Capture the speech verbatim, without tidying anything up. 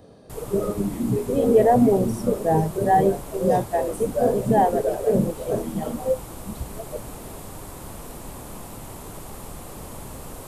ningera mu nsuga nzayipfunaga nziko izaba iryoheje inyama